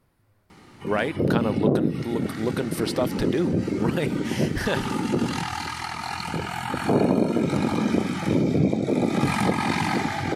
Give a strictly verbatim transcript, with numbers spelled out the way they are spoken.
right? Kind of looking look, looking for stuff to do, right?